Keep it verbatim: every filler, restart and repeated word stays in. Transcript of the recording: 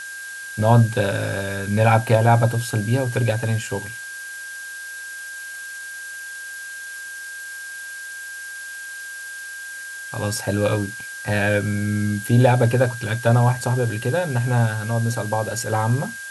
نقعد آه، نلعب كده لعبة تفصل بيها وترجع تاني الشغل. خلاص، حلو قوي. آم، في لعبة كده كنت لعبتها انا وواحد صاحبي قبل كده، ان احنا هنقعد نسأل بعض أسئلة عامة.